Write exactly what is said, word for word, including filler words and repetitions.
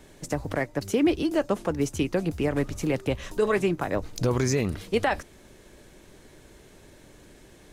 у проекта «В теме» и готов подвести итоги первой пятилетки. Добрый день, Павел. Добрый день. Итак,